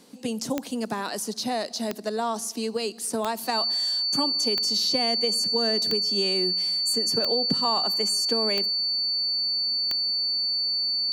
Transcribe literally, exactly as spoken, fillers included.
been talking about as a church over the last few weeks. So I felt prompted to share this word with you since we're all part of this story.